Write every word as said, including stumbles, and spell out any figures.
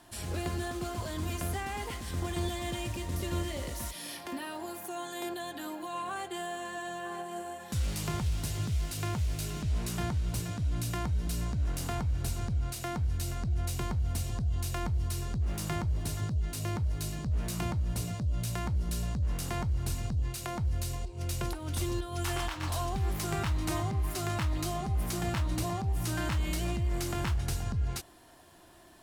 Remember when we said wouldn't let it get to this? Now we're falling underwater. Don't you know that I'm over, I'm over, I'm over, I'm over this?